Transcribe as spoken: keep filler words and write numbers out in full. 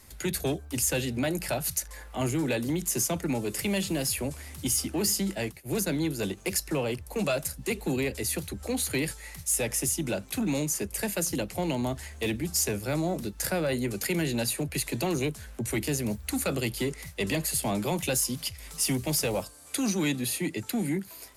Plus trop, il s'agit de Minecraft, un jeu où la limite c'est simplement votre imagination. Ici aussi, avec vos amis, vous allez explorer, combattre, découvrir et surtout construire. C'est accessible à tout le monde, c'est très facile à prendre en main et le but c'est vraiment de travailler votre imagination puisque dans le jeu, vous pouvez quasiment tout fabriquer et bien que ce soit un grand classique, si vous pensez avoir tout joué dessus et tout vu,